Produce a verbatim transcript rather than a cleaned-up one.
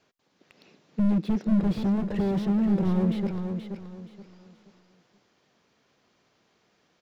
Найти в магазине приложение браузер.